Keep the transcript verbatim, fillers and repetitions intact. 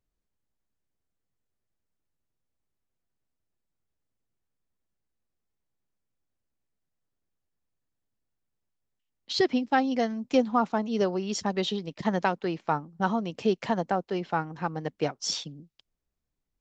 视频翻译跟电话翻译的唯一差别就是你看得到对方，然后你可以看得到对方他们的表情。